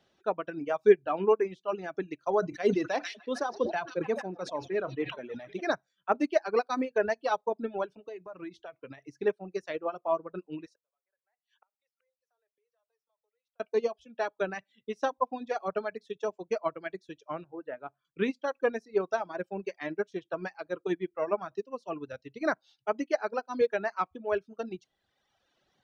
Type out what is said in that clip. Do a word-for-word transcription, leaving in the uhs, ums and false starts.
का बटन या फिर डाउनलोड इंस्टॉल यहाँ पे लिखा हुआ दिखाई देता है, तो उसे आपको टैप करके फोन का सॉफ्टवेयर अपडेट कर लेना है, ठीक है ना। अब देखिए अगला काम ये करना है कि आपको अपने मोबाइल फोन को एक बार रीस्टार्ट करना है। इसके लिए फोन के साइड वाला पावर बटन उंगली से का ऑप्शन टैप करना है। इससे आपका फोन जो है ऑटोमेटिक स्विच ऑफ होकर ऑटोमेटिक स्विच ऑन हो जाएगा। रीस्टार्ट करने से ये होता है हमारे फोन के एंड्रॉइड सिस्टम में अगर कोई भी प्रॉब्लम आती है तो वो सॉल्व हो जाती है, ठीक है ना। अब देखिए अगला काम ये करना है, आपके मोबाइल फोन का नीचे